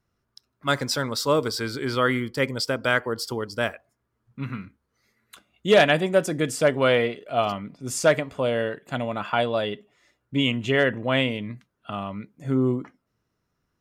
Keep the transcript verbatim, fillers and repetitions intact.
my concern with Slovis is, is are you taking a step backwards towards that? Mm-hmm. Yeah, and I think that's a good segue. Um, the second player kind of want to highlight being Jared Wayne, um, who